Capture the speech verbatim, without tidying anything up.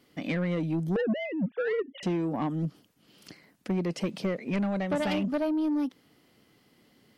the area you live in to um for you to take care. You know what I'm but saying? I, but I mean, like,